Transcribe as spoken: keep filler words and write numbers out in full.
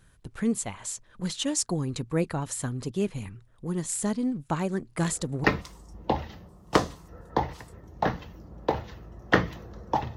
The princess was just going to break off some to give him when a sudden violent gust of wind